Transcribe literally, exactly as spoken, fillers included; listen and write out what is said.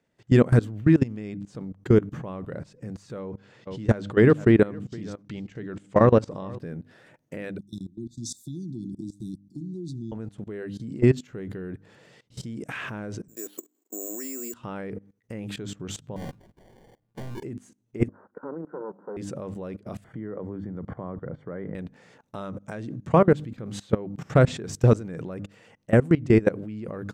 you know, has really made some good progress. And so he has greater freedom. He's being triggered far less often. And what he's finding is that in those moments where he is triggered, he has this really high anxious response. It's it's coming from a place of like a fear of losing the progress, right? And um, as you, progress becomes so precious, doesn't it? Like every day that we are